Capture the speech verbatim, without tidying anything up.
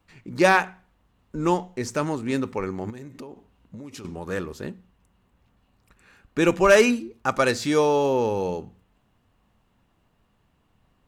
Ya no estamos viendo por el momento muchos modelos, ¿eh? Pero por ahí apareció